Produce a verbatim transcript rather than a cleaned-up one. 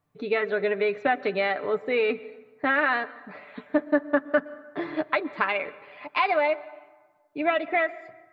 You guys are going to be expecting it. We'll see. I'm tired. Anyway, you ready, Chris?